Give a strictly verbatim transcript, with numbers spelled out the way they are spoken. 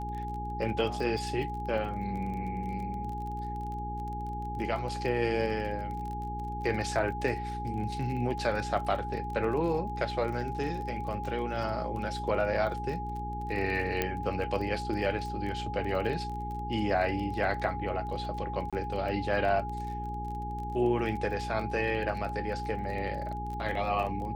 Entonces, sí, em, digamos que, que me salté mucha de esa parte. Pero luego, casualmente, encontré una, una escuela de arte eh, donde podía estudiar estudios superiores y ahí ya cambió la cosa por completo. Ahí ya era puro interesante, eran materias que me agradaban mucho.